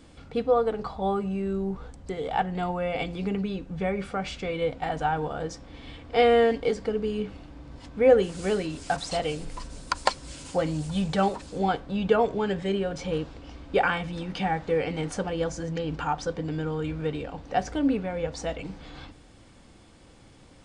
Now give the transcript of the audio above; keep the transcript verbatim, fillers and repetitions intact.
People are gonna call you out of nowhere, and you're gonna be very frustrated, as I was, and it's gonna be really, really upsetting when you don't want you don't want to videotape your I M V U character and then somebody else's name pops up in the middle of your video. That's gonna be very upsetting.